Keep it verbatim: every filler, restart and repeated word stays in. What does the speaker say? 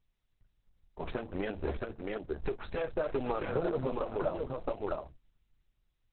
constantemente, constantemente. Se o processo está a tomar uma moral, moral.